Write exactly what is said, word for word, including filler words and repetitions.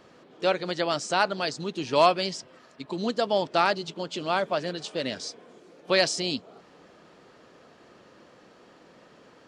teoricamente avançada, mas muito jovens e com muita vontade de continuar fazendo a diferença. Foi assim